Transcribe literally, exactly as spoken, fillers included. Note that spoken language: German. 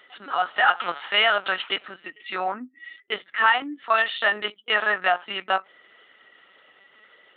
aus der Atmosphäre durch Deposition ist kein vollständig irreversibler